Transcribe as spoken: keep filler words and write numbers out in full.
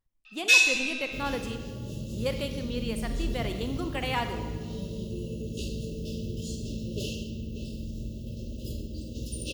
என்ன பெரிய டெக்னாலஜி! இயற்கைக்கு மீறிய சக்தி வேற எங்கும் கிடையாது.